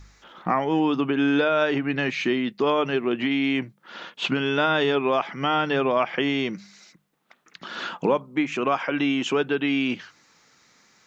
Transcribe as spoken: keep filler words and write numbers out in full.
أعوذ بالله من الشيطان الرجيم بسم الله الرحمن الرحيم رب اشرح لي صدري